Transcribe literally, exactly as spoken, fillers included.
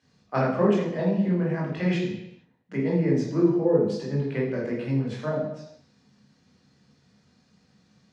On approaching any human habitation, the Indians blew horns to indicate that they came as friends.